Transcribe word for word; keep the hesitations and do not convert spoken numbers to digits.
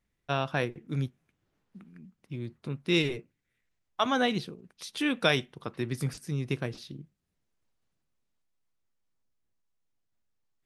あ、はい、海っていうのって、あんまないでしょ。地中海とかって別に普通にでかいし。